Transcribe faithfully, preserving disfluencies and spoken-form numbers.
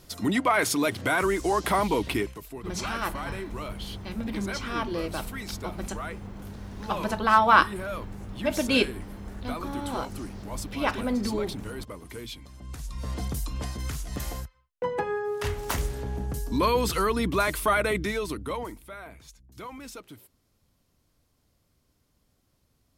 When you buy a select battery or combo kit before the Black Friday rush, ไม่เป็นธรรมชาติเลยแบบออกมาจากออกมาจากเราอ่ะไม่ประดิษฐ์แล้วก็พี่อยากให้มันดูLowe's early Black Friday deals are going fast. Don't miss up to